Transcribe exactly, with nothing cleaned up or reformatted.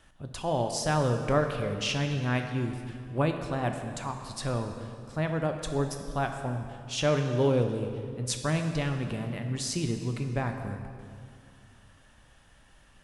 A tall, sallow, dark-haired, shining-eyed youth, white-clad from top to toe, clambered up towards the platform, shouting loyally, and sprang down again and receded, looking backward.